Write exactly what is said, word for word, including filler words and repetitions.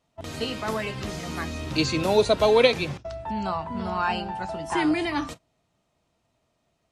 Sí, Power X es lo máximo. ¿Y si no usa Power X? No, no hay resultados. Sí, miren.